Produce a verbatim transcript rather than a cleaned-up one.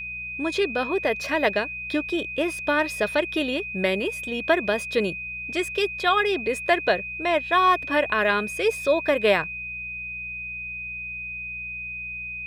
मुझे बहुत अच्छा लगा क्योंकि इस बार सफर के लिए मैंने स्लीपर बस चुनी, जिसके चौड़े बिस्तर पर मैं रात भर आराम से सो कर गया।